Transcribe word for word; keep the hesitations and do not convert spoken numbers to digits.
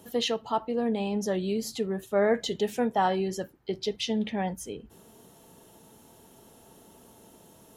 Official popular names are used to refer to different values of Egyptian currency.